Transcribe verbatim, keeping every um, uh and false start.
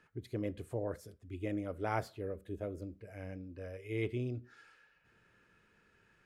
which came into force at the beginning of last year of two thousand eighteen.